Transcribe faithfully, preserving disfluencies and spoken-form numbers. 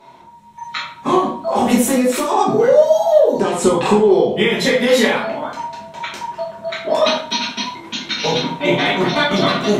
Oh, we can sing a song! Ooh, that's so cool! Yeah, check this out! Oh, hey, hey,